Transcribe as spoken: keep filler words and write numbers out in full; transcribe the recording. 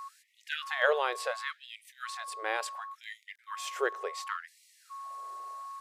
Delta Airlines says it will enforce its mask requirement more strictly starting